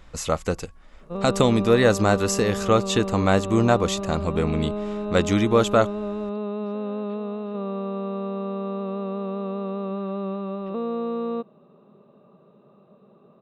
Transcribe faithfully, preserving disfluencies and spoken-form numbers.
پس رفتته. حتی امیدواری از مدرسه اخراج شه تا مجبور نباشی تنها بمونی و جوری باش بر